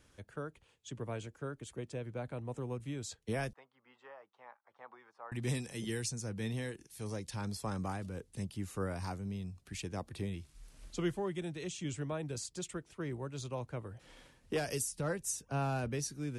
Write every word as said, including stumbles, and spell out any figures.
Kirk, Supervisor Kirk, it's great to have you back on Motherlode Views. Yeah, thank you, B J. I can't, I can't believe it's already been a year since I've been here. It feels like time's flying by, but thank you for uh, having me and appreciate the opportunity. So before we get into issues, remind us, District three, where does it all cover? Yeah, it starts uh, basically the